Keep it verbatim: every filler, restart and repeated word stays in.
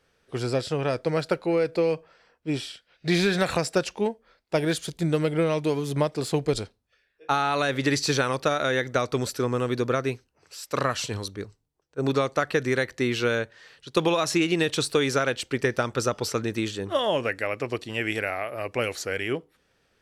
Akože začnú hrať. To máš takové to, víš, když jdeš na chlastačku, tak jdeš před tým do McDonaldu a zmatl soupeře. Ale videli ste Žanota, jak dal tomu Stillmanovi do brady? Strašne ho zbil. Ten mu dal také direkty, že, že to bolo asi jediné, čo stojí za reč pri tej Tampe za posledný týždeň. No, tak ale toto ti nevyhrá playoff sériu.